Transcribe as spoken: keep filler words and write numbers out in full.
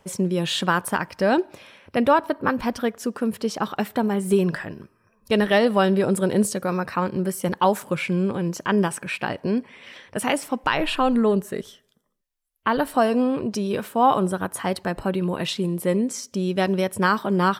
heißen wir Schwarze Akte, denn dort wird man Patrick zukünftig auch öfter mal sehen können. Generell wollen wir unseren Instagram-Account ein bisschen auffrischen und anders gestalten. Das heißt, vorbeischauen lohnt sich. Alle Folgen, die vor unserer Zeit bei Podimo erschienen sind, die werden wir jetzt nach und nach